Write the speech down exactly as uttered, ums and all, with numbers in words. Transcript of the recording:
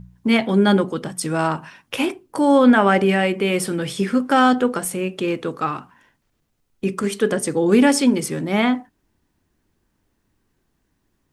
ね、女の子たちは結構な割合でその皮膚科とか整形とか行く人たちが多いらしいんですよね。